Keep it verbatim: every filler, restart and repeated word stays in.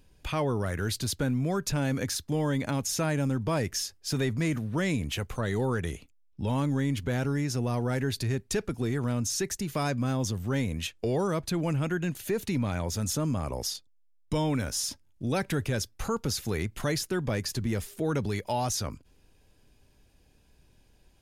power riders to spend more time exploring outside on their bikes, so they've made range a priority. Long-range batteries allow riders to hit typically around sixty-five miles of range or up to one hundred fifty miles on some models. Bonus! Lectric has purposefully priced their bikes to be affordably awesome.